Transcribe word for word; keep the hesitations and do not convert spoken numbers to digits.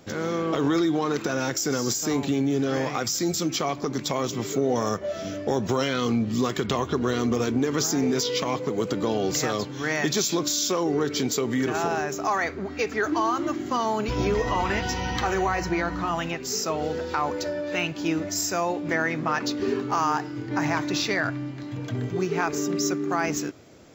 Oh. I really wanted that accent. I was so thinking, you know, great. I've seen some chocolate guitars before, or brown, like a darker brown, but I've never right. seen this chocolate with the gold. Yeah, so it just looks so rich and so beautiful. It does. All right, if you're on the phone, you own it. Otherwise, we are calling it sold out. Thank you so very much. Uh, I have to share. We have some surprises.